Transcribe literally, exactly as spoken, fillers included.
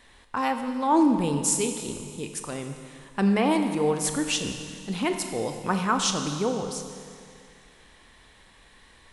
"I have long been seeking," he exclaimed, "a man of your description, and henceforth my house shall be yours.